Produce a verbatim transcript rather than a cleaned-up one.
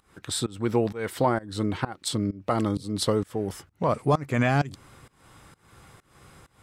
circuses with all their flags and hats and banners and so forth. Well, one can argue